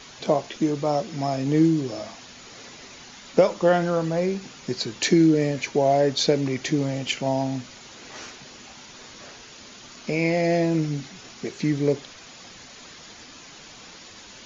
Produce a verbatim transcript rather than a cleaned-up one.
talk to you about my new uh, belt grinder I made. It's a two inch wide, seventy-two inch long. And if you've looked